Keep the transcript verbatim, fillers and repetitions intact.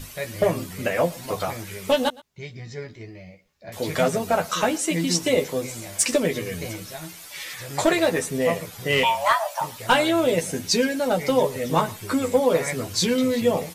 本だよとか、これなこう画像から解析してこう突き止めてくれるんですよ。これがですね、えー、アイオーエスじゅうなな と MacOS のじゅうよん